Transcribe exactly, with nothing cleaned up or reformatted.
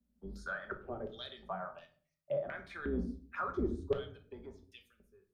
in a product-led environment. And I'm curious, how would you describe the biggest differences